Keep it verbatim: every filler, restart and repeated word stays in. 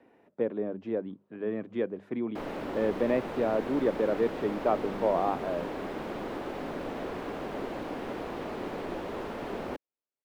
per l'energia, di, l'energia del Friuli eh, Venezia Giulia, per averci aiutato un po' a... Eh,